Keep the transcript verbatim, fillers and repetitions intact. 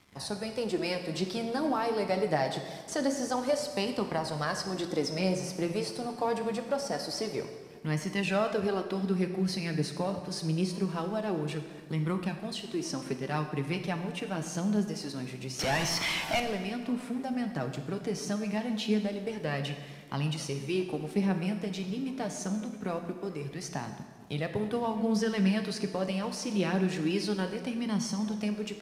Sob o entendimento de que não há ilegalidade, essa decisão respeita o prazo máximo de três meses previsto no Código de Processo Civil. No S T J, o relator do recurso em habeas corpus, ministro Raul Araújo, lembrou que a Constituição Federal prevê que a motivação das decisões judiciais é elemento fundamental de proteção e garantia da liberdade, além de servir como ferramenta de limitação do próprio poder do Estado. Ele apontou alguns elementos que podem auxiliar o juízo na determinação do tempo de